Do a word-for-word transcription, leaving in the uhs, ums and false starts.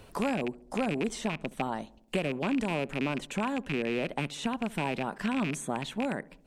Grow, grow with Shopify. Get a one dollar per month trial period at shopify dot com slash work.